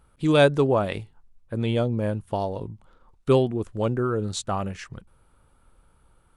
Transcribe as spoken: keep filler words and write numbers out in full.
He led the way, and the young man followed, filled with wonder and astonishment.